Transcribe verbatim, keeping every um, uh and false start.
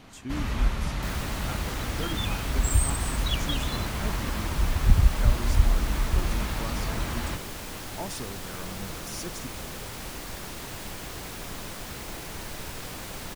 two weeks. thirty-five different options to choose from every week. Calorie Smart and Protein Plus on YouTube. Also, there are more than sixty